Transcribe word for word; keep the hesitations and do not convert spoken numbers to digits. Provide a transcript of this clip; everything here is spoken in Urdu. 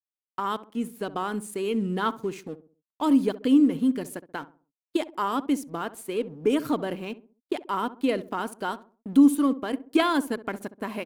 آپ کی زبان سے ناخوش ہوں اور یقین نہیں کر سکتا کہ آپ اس بات سے بے خبر ہیں کہ آپ کے الفاظ کا دوسروں پر کیا اثر پڑ سکتا ہے۔